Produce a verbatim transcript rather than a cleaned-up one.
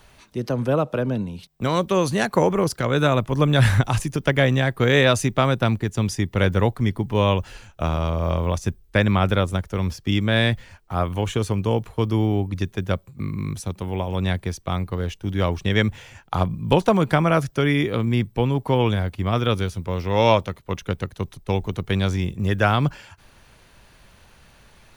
Je tam veľa premenných. No to znie ako obrovská veda, ale podľa mňa asi to tak aj nejako je. Ja si pamätám, keď som si pred rokmi kupoval uh, vlastne ten madrac, na ktorom spíme a vošiel som do obchodu, kde teda um, sa to volalo nejaké spánkové štúdio a už neviem. A bol tam môj kamarát, ktorý mi ponúkol nejaký madrac a ja som povedal, že o, tak počkaj, tak to, to, toľko to peňazí nedám.